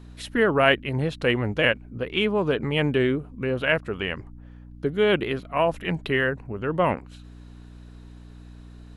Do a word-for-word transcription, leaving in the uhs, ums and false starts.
Shakespeare writes in his statement that the evil that men do lives after them. The good is oft interred with their bones.